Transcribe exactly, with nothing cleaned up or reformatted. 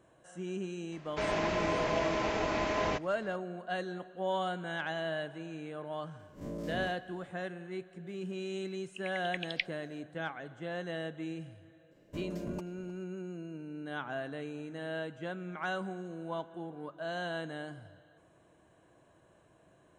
بصيرا ولو ألقى معاذيره لا تحرك به لسانك لتعجل به إن علينا جمعه وقرآنه